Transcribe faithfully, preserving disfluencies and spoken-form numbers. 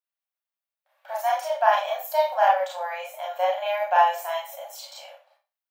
Presented by Instech Laboratories and Veterinary Bioscience Institute.